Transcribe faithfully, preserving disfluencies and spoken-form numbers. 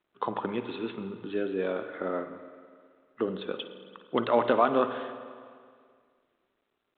komprimiertes Wissen sehr, sehr äh, lohnenswert. Und auch da waren wir